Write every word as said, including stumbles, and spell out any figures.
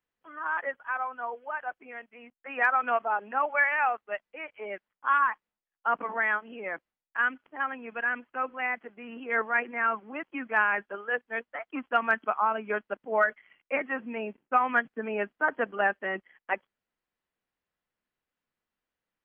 hot as I don't know what up here in D C I don't know about nowhere else, but it is hot up around here. I'm telling you, but I'm so glad to be here right now with you guys, the listeners. Thank you so much for all of your support. It just means so much to me. It's such a blessing. I